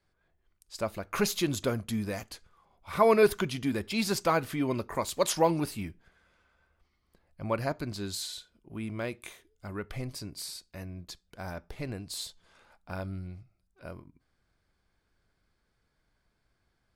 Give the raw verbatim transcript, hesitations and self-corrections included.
Stuff like, Christians don't do that. How on earth could you do that? Jesus died for you on the cross. What's wrong with you? And what happens is we make uh, repentance and uh, penance um, uh,